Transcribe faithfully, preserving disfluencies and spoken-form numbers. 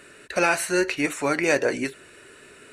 特拉斯提弗列的一